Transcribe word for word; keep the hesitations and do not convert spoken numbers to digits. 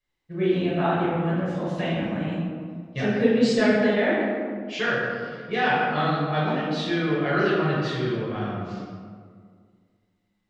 reading about your wonderful family. So Yeah. could we start there? Sure. Yeah. Um, I wanted to. I really wanted to um,